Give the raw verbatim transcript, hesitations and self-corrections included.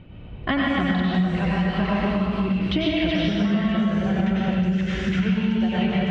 And sometimes Jacob's